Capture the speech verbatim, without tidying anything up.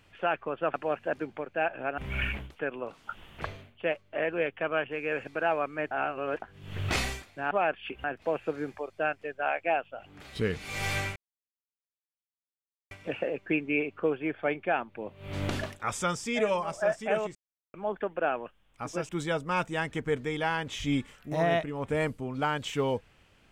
sa cosa porta più importante, cioè eh, lui è capace, che è bravo a mettere a farci al posto più importante della casa. Sì. E quindi così fa in campo. A San Siro, è, a San Siro è, ci... è molto bravo. Assai entusiasmati anche per dei lanci, uno eh. nel primo tempo, un lancio